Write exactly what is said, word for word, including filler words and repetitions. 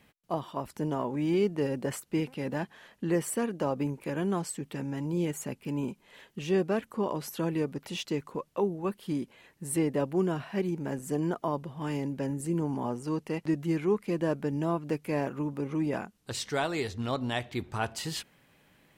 آخافتناوی ده دست پیکه ده لسر دابین کرنا سوتمنی سکنی جبر که استرالیا بتشته که او وکی زیده بونا هری مزن آبهاین بنزین و مازوت ده دیروکه ده بناو ده که رو برویا. Australia is not an active participant.